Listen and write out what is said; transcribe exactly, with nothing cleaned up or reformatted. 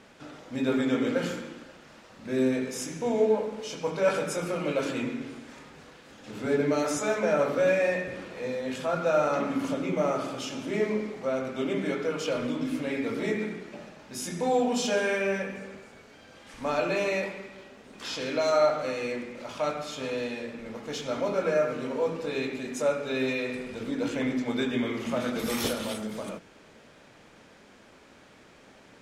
מדוד המלך, בסיפור שפותח את ספר מלכים, ולמעשה מהווה אחד המבחנים החשובים והגדולים ביותר שעמדו בפני דוד, בסיפור שמעלה שאלה אחת שנבקש לעמוד עליה ולראות כיצד דוד אכן מתמודד עם המבחן הגדול שעמד בפניו.